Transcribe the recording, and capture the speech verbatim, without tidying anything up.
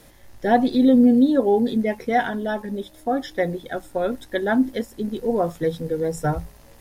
Da die Eliminierung in der Kläranlage nicht vollständig erfolgt, gelangt es in die Oberflächengewässer.